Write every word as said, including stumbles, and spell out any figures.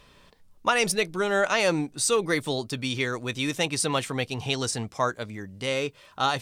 My name's Nick Bruner. I am so grateful to be here with you. Thank you so much for making Hey Listen part of your day. Uh,